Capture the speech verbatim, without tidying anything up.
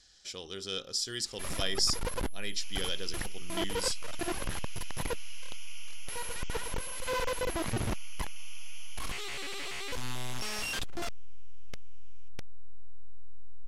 There's a, a series called Vice on H B O that does a couple news.